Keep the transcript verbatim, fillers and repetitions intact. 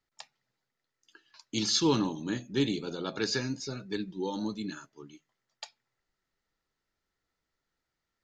Il suo nome deriva dalla presenza del Duomo di Napoli.